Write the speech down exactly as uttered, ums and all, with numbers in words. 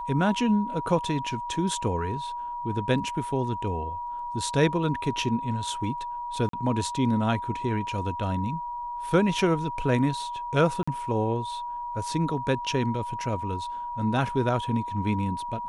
Imagine a cottage of two stories with a bench before the door, the stable and kitchen in a suite so that Modestine and I could hear each other dining, furniture of the plainest, earthen floors, a single bedchamber for travellers, and that without any convenience but